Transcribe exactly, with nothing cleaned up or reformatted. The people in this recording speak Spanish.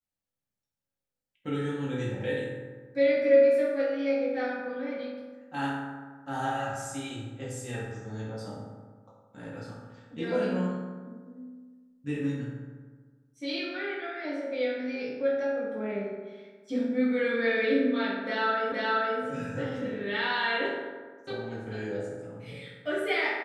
Pero yo no le dije a Eric. Pero creo que ese fue el día que estaban con Eric. Ah, ah, sí, es cierto, tenés razón, tenés razón. Y Yo, y- bueno, Ujú. dime, dime. Sí, bueno, eso que yo me di cuenta fue por él. Yo me acuerdo me habéis matado, eso está raro. Estamos muy feos, sí, estamos feos. O sea,